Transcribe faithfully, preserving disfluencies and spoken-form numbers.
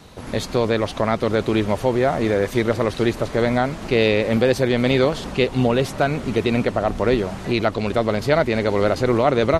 Esto de los conatos de turismofobia y de decirles a los turistas que vengan que en vez de ser bienvenidos, que molestan y que tienen que pagar por ello. Y la Comunitat Valenciana tiene que volver a ser un lugar de brazos